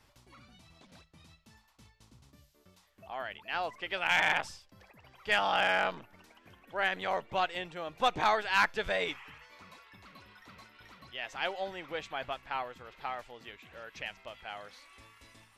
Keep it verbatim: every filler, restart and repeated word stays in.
Alrighty, now let's kick his ass! Kill him! Ram your butt into him. Butt powers activate! Yes, I only wish my butt powers were as powerful as Yoshi, or Champ's butt powers.